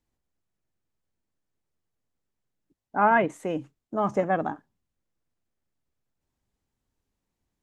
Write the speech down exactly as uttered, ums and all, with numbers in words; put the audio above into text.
Ay, sí, no, sí es verdad.